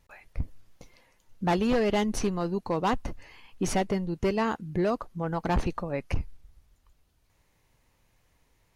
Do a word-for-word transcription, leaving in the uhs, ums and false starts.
Balio-erantsi moduko bat izaten dutela blog monografikoek.